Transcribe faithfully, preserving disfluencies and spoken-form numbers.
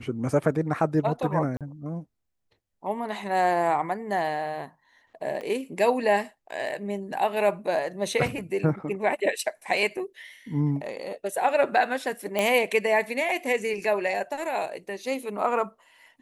مش المسافة دي ان حد اه ينط من طبعا. هنا يعني. اه. عموما احنا عملنا آه، ايه جولة آه، من اغرب المشاهد اللي ممكن الواحد يعيشها في حياته. أمم. آه، بس اغرب بقى مشهد في النهاية كده، يعني في نهاية هذه الجولة، يا ترى انت شايف انه اغرب